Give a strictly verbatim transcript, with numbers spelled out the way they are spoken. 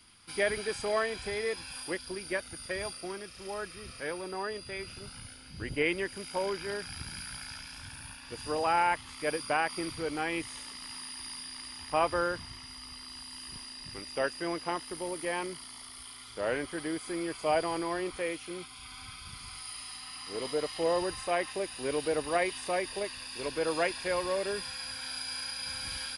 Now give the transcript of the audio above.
Getting disorientated, quickly get the tail pointed towards you, tail in orientation, regain your composure, just relax, get it back into a nice hover. When it starts feeling comfortable again, start introducing your side-on orientation. A little bit of forward cyclic, a little bit of right cyclic, a little bit of right tail rotors.